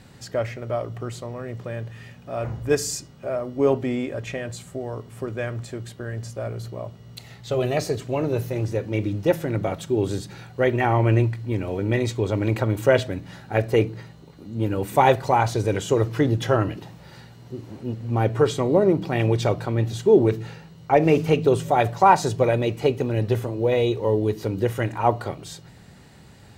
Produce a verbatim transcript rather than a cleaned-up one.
discussion about a personal learning plan, uh, this uh, will be a chance for, for them to experience that as well. So in essence, one of the things that may be different about schools is right now I'm an, in, you know, in many schools I'm an incoming freshman. I take, you know, five classes that are sort of predetermined. My personal learning plan, which I'll come into school with, I may take those five classes, but I may take them in a different way or with some different outcomes.